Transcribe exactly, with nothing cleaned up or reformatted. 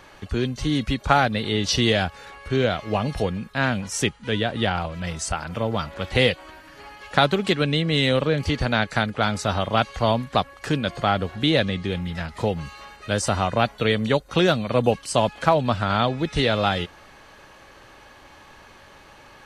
พื้นที่พิพาทในเอเชียเพื่อหวังผลอ้างสิทธิ์ระยะยาวในศาลระหว่างประเทศข่าวธุรกิจวันนี้มีเรื่องที่ธนาคารกลางสหรัฐพร้อมปรับขึ้นอัตราดอกเบี้ยในเดือนมีนาคมและสหรัฐเตรียมยกเครื่องระบบสอบเข้ามหาวิทยาลัย